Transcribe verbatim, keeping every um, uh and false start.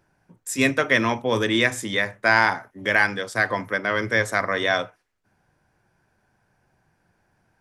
Siento que no podría si ya está grande, o sea, completamente desarrollado.